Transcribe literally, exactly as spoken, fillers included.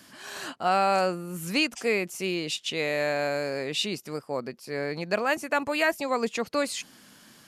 А звідки ці ще шість виходить? Нідерландці там пояснювали, що хтось